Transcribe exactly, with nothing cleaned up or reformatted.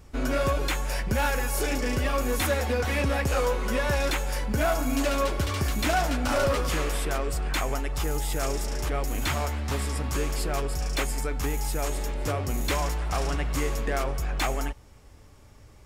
No, now they see me on the set, they'll be like, oh yeah. No, no, no, no. I wanna kill shows, I wanna kill shows. Going hard, versus some big shows, versus like big shows. Throwing balls, I wanna get dough, I wanna